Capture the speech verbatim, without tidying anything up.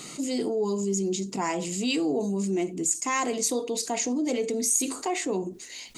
O vizinho de trás viu o movimento desse cara, ele soltou os cachorros dele. Ele tem uns cinco cachorros.